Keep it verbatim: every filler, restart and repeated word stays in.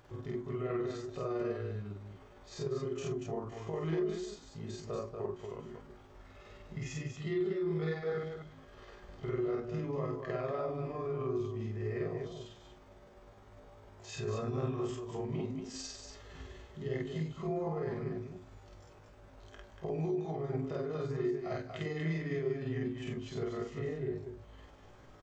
particular está el cero ocho Portfolios y está Portfolio. Y si quieren ver relativo a cada uno de los videos, se van a los commits. Y aquí, como ven, pongo comentarios de a qué video de YouTube se refiere.